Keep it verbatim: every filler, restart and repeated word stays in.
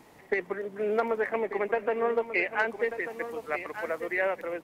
Este, nada más déjame comentar, Arnoldo, que antes este, pues, la Procuraduría a través